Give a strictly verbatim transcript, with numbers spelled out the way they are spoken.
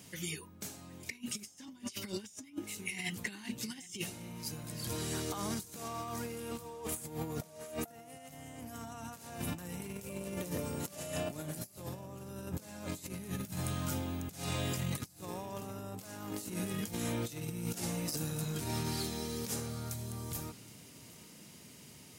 review. Thank you so much for listening, and God bless you. I'm sorry, Lord, for the thing I've made. When it's all about you, it's all about you, Jesus.